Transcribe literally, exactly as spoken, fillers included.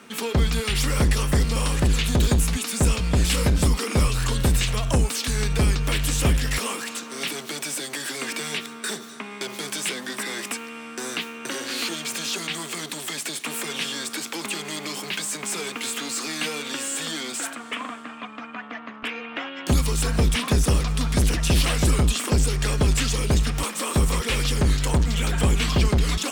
Vor mir der Schwerkraft gemacht, du trennst mich zusammen, ich hab so gelacht, konnte nicht mal aufstehen, dein Bett ist angekracht. Dein Bett ist angekracht, dein Bett ist angekracht. Schämst dich ja nur, weil du weißt, dass du verlierst. Es braucht ja nur noch ein bisschen Zeit, bis du es realisierst. Na, was soll man zu dir sagen, du bist halt die Scheiße und ich weiß ein Karma sicherlich mit Backware vergleiche. Trockenlangweilig und